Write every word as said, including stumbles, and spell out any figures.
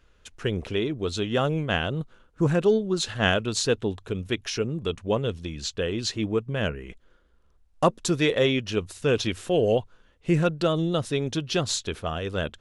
Prinkley was a young man who had always had a settled conviction that one of these days he would marry. Up to the age of thirty-four, he had done nothing to justify that